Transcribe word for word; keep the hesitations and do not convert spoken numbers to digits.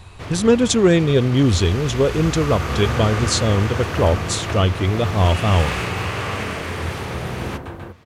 His Mediterranean musings were interrupted by the sound of a clock striking the half hour.